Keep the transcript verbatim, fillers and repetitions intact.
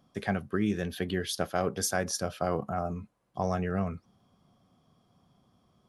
to kind of breathe and figure stuff out, decide stuff out um, all on your own.